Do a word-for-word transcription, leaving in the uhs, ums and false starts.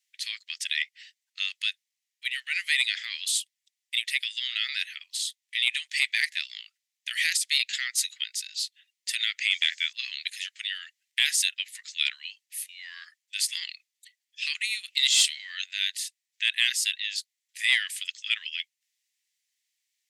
talk about today. Uh, but when you're renovating a house and you take a loan on that house and you don't pay back that loan, there has to be consequences to not paying back that loan because you're putting your asset up for collateral for this loan. How do you ensure that that asset is there for the collateral? Like,